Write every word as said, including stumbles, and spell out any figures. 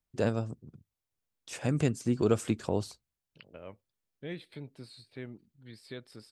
einfach Champions League oder fliegt raus. Ja. Nee, ich finde das System, wie es jetzt ist,